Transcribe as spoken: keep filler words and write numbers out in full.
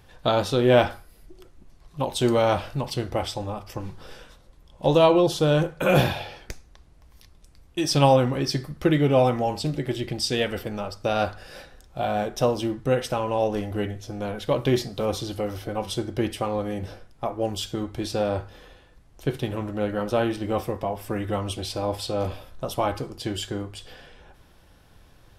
Uh, so yeah, not too uh, not too impressed on that front. Although I will say it's an all-in. It's a pretty good all-in-one, simply because you can see everything that's there. Uh, it tells you, breaks down all the ingredients in there. It's got decent doses of everything. Obviously, the B-Tralanine at one scoop is uh, fifteen hundred milligrams. I usually go for about three grams myself, so that's why I took the two scoops.